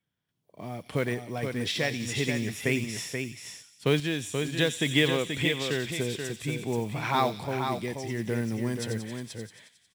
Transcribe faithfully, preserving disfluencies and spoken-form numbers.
uh, put it, uh, like put machetes, it, like hitting, your hitting your face. So it's just, so it's just, just to give just a to picture, give a picture to, to people of how cold how it gets cold here during, the, here winter. during the winter.